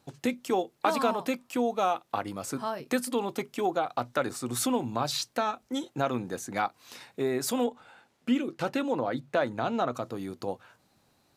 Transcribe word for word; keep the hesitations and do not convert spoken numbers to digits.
鉄橋、安治川の鉄橋があります、はい、鉄道の鉄橋があったりするその真下になるんですが、えー、そのビル建物は一体何なのかというと、